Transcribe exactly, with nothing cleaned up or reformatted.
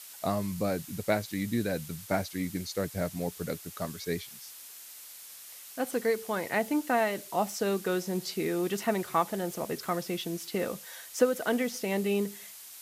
Um, but the faster you do that, the faster you can start to have more productive conversations. That's a great point. I think that also goes into just having confidence in all these conversations too. So it's understanding